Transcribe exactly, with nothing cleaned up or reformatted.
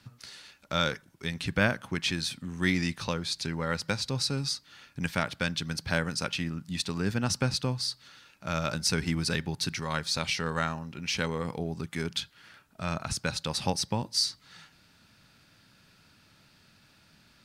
uh, in Quebec, which is really close to where asbestos is. And in fact, Benjamin's parents actually used to live in asbestos. Uh, and so he was able to drive Sasha around and show her all the good uh, asbestos hotspots.